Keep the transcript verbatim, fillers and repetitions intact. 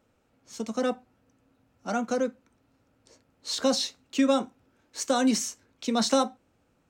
外からアランカル。しかしきゅうばんスターニス来ました。